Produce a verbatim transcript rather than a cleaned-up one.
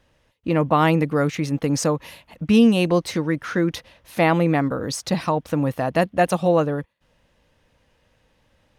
you know, buying the groceries and things. So being able to recruit family members to help them with that, that that's a whole other